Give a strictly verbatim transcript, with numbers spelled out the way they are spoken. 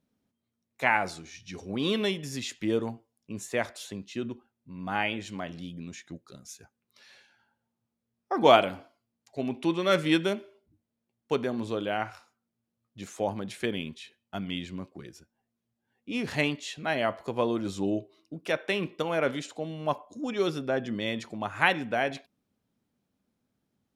casos de ruína e desespero, em certo sentido, mais malignos que o câncer. Agora, como tudo na vida, podemos olhar de forma diferente a mesma coisa. E Rent, na época, valorizou o que até então era visto como uma curiosidade médica, uma raridade